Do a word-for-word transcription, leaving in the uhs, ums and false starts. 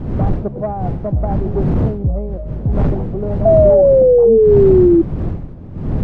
Not surprised, somebody with clean hands, smacking blood on doors.